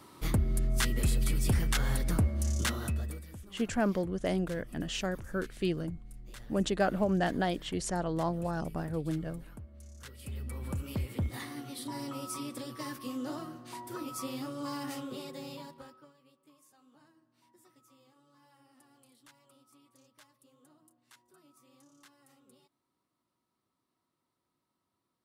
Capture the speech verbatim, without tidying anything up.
She trembled with anger and a sharp, hurt feeling. When she got home that night, she sat a long while by her window.